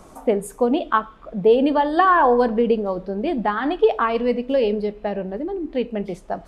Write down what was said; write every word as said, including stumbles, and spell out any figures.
తెలుసుకొని దేనివల్ల over bleeding అవుతుంది, దానికి ఆయుర్వేదిక్లో ఏం చెప్పారు అన్నది మనం ట్రీట్మెంట్ ఇస్తాం.